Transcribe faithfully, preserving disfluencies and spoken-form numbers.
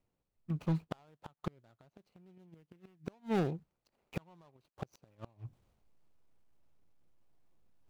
마을 밖으로 나가서 재밌는 얘기를 너무 경험하고 싶었어요.